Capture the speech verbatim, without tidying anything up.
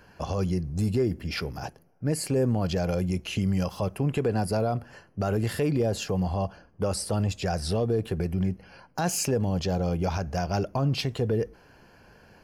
های دیگه پیش اومد، مثل ماجرای کیمیا خاتون که به نظرم برای خیلی از شماها داستانش جذابه که بدونید اصل ماجرا یا حداقل آنچه که به